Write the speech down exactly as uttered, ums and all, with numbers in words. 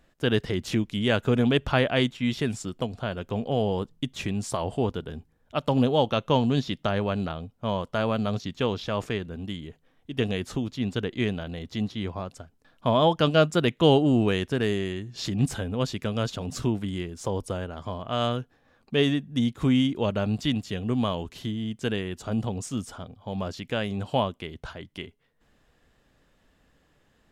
这个摕手机啊，可能要拍 I G 限时动态了，讲哦，一群扫货的人啊。当然我有甲讲，阮是台湾人哦，台湾人是最有消费能力的，一定会促进这个越南的经济发展。好、哦啊，我感觉这个购物的这个行程，我是感觉上趣味的所在啦吼、哦、啊。要离开越南进前，阮嘛有去这个传统市场，吼嘛是甲因画价抬价。